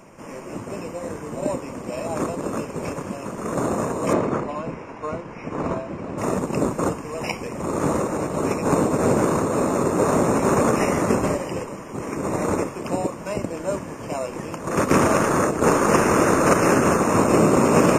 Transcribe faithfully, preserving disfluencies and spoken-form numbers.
It's been a very rewarding day. I love it in uh, time approach uh, to everything. We support mainly local charities.